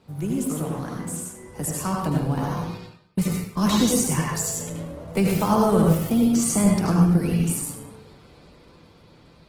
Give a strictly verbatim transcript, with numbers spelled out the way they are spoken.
These little ones has taught them well. With cautious steps, they follow a faint scent on the breeze.